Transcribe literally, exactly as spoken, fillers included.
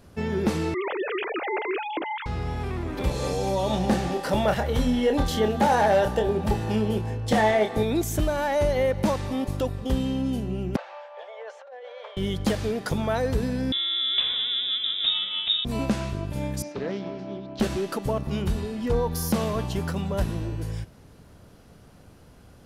ขมายเย็นเขียนได้ตึงบุกแจกสไนพดตุกจัดขมายสไลจัดขบดโยกซอชื่อขมาย